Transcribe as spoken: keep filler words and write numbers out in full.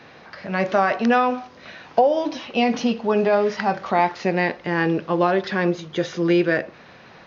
And I thought, you know, old antique windows have cracks in it, and a lot of times you just leave it